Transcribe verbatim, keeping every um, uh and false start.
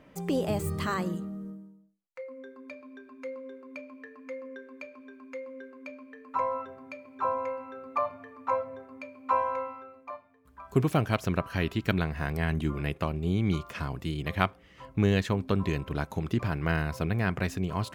เอส บี เอส ไทยคุณผู้ฟังครับสำหรับใครที่กำลังหางานอยู่ในตอนนี้มีข่าวดีนะครับเมื่อช่วงต้นเดือนตุลาคมที่ผ่านมาสำนักงานไปรษณีย์ออสเต